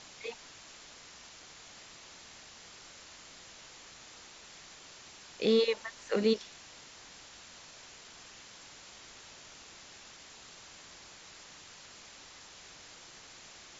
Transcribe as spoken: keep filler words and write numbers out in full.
ايه بس قوليلي.